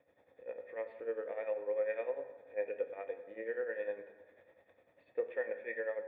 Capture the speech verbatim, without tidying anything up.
uh, Prosper Isle Royale. I've had it about a year and still trying to figure out